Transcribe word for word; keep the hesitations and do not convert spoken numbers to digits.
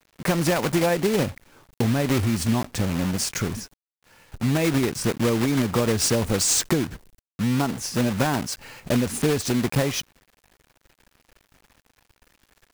comes out with the idea. Or maybe he's not telling them this truth. Maybe it's that Rowena got herself a scoop months in advance, and the first indication